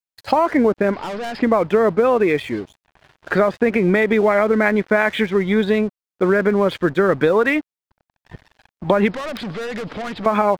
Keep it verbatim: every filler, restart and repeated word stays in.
talking with him, I was asking about durability issues. Because I was thinking maybe why other manufacturers were using the ribbon was for durability. But he brought up some very good points about how